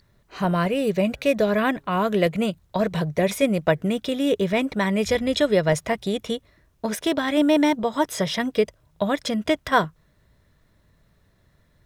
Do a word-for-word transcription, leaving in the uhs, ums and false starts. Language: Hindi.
हमारे इवेंट के दौरान आग लगने और भगदड़ से निपटने के लिए इवेंट मैनेजर ने जो व्यवस्था की थी, उसके बारे में मैं बहुत सशंकित और चिंतित था।